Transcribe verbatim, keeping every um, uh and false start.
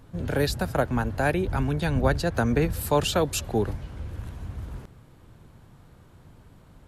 Resta fragmentari amb un llenguatge també força obscur.